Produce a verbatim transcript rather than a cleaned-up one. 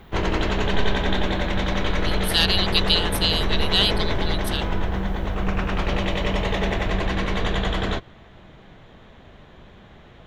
Pensar en lo que te hace realidad y cómo comenzar.